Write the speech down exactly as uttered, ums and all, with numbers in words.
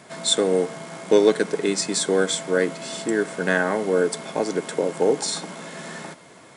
So we'll look at the A C source right here for now, where it's positive twelve volts.